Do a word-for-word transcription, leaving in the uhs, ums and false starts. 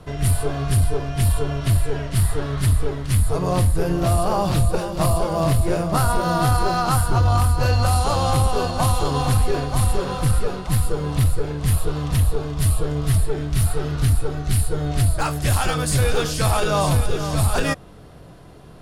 أبو عبد الله يا أبو عبد الله رفت حرم السيد الشهداء